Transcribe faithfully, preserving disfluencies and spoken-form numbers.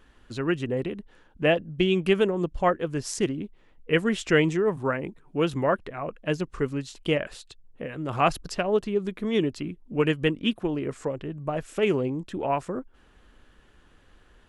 originated, that being given on the part of the city, every stranger of rank was marked out as a privileged guest, and the hospitality of the community would have been equally affronted by failing to offer